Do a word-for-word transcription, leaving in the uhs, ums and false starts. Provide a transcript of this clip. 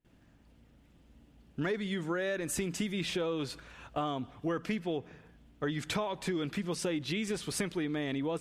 Maybe you've read and seen T V shows um, where people, or you've talked to, and people say Jesus was simply a man. He wasn't